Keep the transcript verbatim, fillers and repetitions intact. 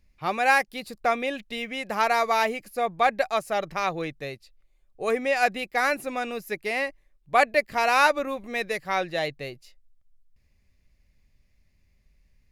हमरा किछु तमिल टीवी धारावाहिकसँ बड्ड असरधा होइत अछि। ओहिमे अधिकांश मनुष्यकेँ बड्ड खराब रूपमे देखाओल जाइत अछि।